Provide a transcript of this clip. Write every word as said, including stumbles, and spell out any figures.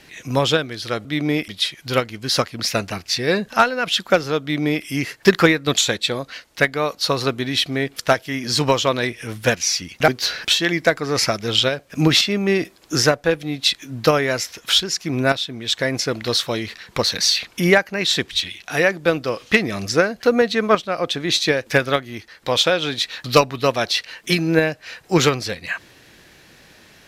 Możemy, zrobimy drogi w wysokim standardzie, ale na przykład zrobimy ich tylko jedną trzecią tego, co zrobiliśmy w takiej zubożonej wersji. Nawet przyjęli taką zasadę, że musimy zapewnić dojazd wszystkim naszym mieszkańcom do swoich posesji i jak najszybciej. A jak będą pieniądze, to będzie można oczywiście te drogi poszerzyć, dobudować inne urządzenia.